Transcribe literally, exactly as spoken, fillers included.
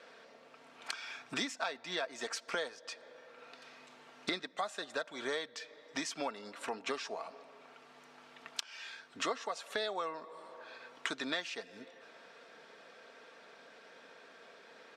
This idea is expressed in the passage that we read this morning from Joshua. Joshua's farewell to the nation